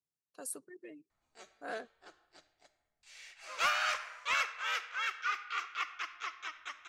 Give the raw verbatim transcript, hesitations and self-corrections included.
Tá super bem. É.